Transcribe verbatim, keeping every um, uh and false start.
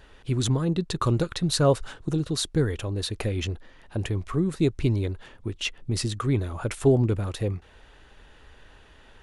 He was minded to conduct himself with a little spirit on this occasion, and to improve the opinion which Missus Greenow had formed about him.